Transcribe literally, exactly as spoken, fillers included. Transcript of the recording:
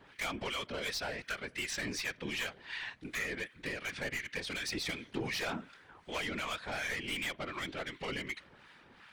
campo la otra vez a esta reticencia tuya de, de, de referirte. ¿Es una decisión tuya o hay una bajada de línea para no entrar en polémica?